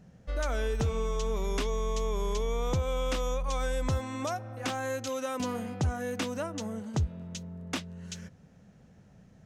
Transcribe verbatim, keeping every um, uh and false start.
Dai tu, oi mamma, dai tu d'amor, dai tu d'amor.